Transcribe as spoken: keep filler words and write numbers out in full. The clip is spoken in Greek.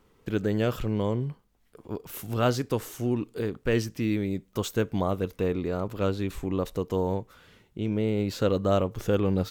τριάντα εννιά χρονών, βγάζει το full, ε, παίζει τη, το stepmother τέλεια, βγάζει full αυτό το είμαι η σαραντάρα που θέλω να